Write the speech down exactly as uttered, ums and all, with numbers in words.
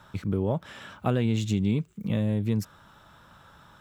ich było, ale jeździli, więc